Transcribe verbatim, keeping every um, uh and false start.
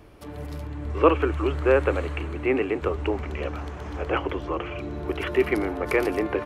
ظرف الفلوس ده تمن الكلمتين اللي انت قلتهم في النيابه. هتاخد الظرف وتختفي من المكان اللي انت